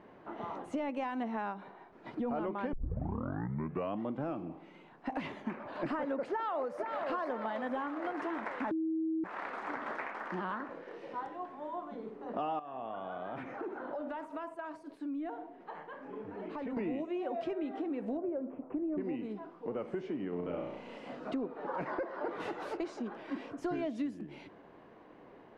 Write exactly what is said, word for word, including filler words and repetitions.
Sehr gerne, Herr junger Hallo, Mann. Meine Damen und Herren. Hallo Klaus. Hallo, meine Damen und Herren. Hallo. Na? Hallo, Robi. Ah. Und was, was sagst du zu mir? Hallo, Kimi. Robi und Kimi. Kimi, Robi und Kimi und Kimi. Robi. Oder Fischi, oder? Du. Fischi. So, ihr Süßen.